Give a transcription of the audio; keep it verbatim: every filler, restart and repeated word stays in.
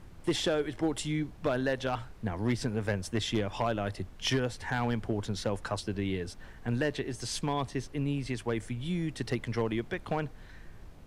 This show is brought to you by Ledger. Now, recent events this year have highlighted just how important self-custody is, and Ledger is the smartest and easiest way for you to take control of your Bitcoin